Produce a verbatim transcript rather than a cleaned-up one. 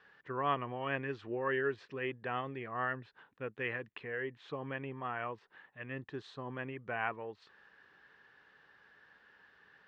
Geronimo and his warriors laid down the arms that they had carried so many miles and into so many battles.